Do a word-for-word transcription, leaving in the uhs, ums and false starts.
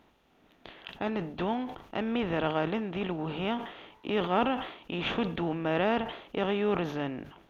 Ad neddu am iderɣalen di lewhi, iɣer icudd umrar iɣ yurzen.